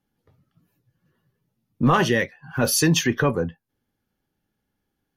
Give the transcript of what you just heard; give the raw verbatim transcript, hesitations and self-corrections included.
Majek has since recovered.